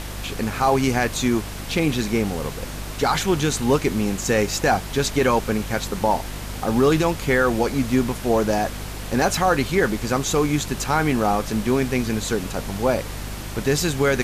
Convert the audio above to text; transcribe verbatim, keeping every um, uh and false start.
and how he had to change his game a little bit. Josh will just look at me and say, Steph, just get open and catch the ball. I really don't care what you do before that. And that's hard to hear because I'm so used to timing routes and doing things in a certain type of way. But this is where the